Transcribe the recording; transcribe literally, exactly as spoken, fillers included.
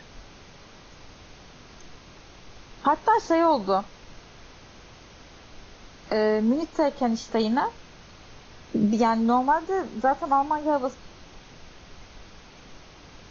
Hatta şey oldu. E, Münih'teyken işte yine yani normalde zaten Almanya havası